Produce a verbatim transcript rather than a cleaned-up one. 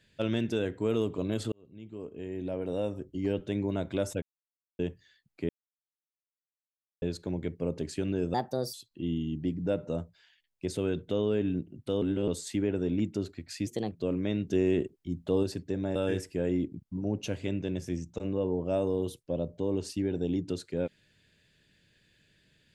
Totalmente de acuerdo con eso, Nico. Eh, la verdad, yo tengo una clase que es como que protección de datos y Big Data, que sobre todo el, todos los ciberdelitos que existen actualmente y todo ese tema de es que hay mucha gente necesitando abogados para todos los ciberdelitos que hay.